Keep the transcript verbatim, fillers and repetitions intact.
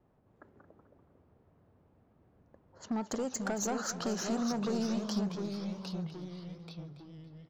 смотреть казахские фильмы боевики